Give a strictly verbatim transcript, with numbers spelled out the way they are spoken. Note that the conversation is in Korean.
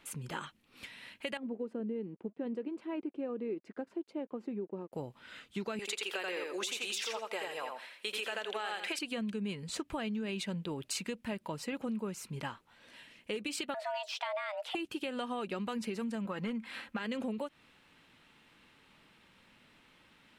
밝혔습니다. 해당 보고서는 보편적인 차일드 케어를 즉각 설치할 것을 요구하고 육아휴직 기간을 오십이 주로 확대하며 이 기간 동안 퇴직연금인 슈퍼애뉴에이션도 지급할 것을 권고했습니다. 에이비씨 방송에 출연한 케이티 갤러허 연방재정장관은 많은 공고